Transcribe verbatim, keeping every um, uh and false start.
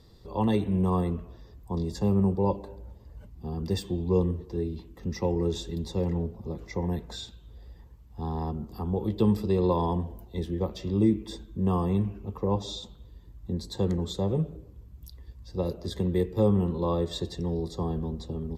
On eight and nine on your terminal block, um, this will run the controller's internal electronics. Um, and what we've done for the alarm is we've actually looped nine across into terminal seven, so that there's going to be a permanent live sitting all the time on terminal